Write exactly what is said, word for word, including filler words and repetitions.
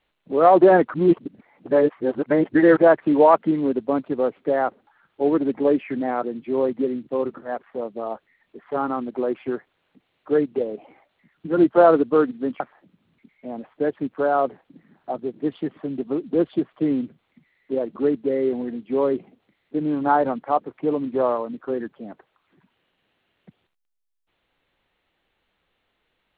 we're all down at Commute as, as a bank. They're actually walking with a bunch of our staff over to the glacier now to enjoy getting photographs of uh, the sun on the glacier. Great day. I'm really proud of the Berg Adventure, and especially proud of the Vicious and the Vicious team. We had a great day, and we're going to enjoy spending the night on top of Kilimanjaro in the Crater Camp.